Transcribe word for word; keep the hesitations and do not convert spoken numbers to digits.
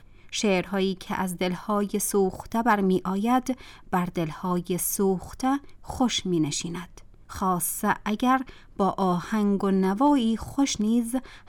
شعرهایی که از دلهای سوخته برمی آید بر دلهای سوخته خوش می نشیند، خاصه اگر با آهنگ و نوایی خوش نیز